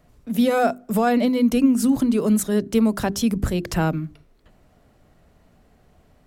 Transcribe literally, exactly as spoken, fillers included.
Wir wollen in den Dingen suchen, die unsere Demokratie geprägt haben.